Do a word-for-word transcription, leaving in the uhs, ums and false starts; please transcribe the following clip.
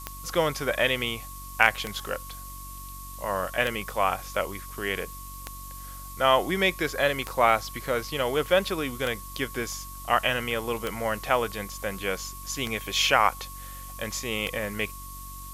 Let's go into the enemy action script, or enemy class that we've created. Now we make this enemy class because, you know, eventually we're going to give this our enemy a little bit more intelligence than just seeing if it's shot and seeing and make